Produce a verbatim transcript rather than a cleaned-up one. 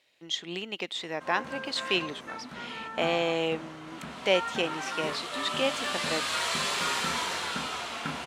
Ινσουλίνη και τους υδατάνθρακες φίλους μας. Ε, τέτοια είναι η σχέση τους και έτσι θα πρέπει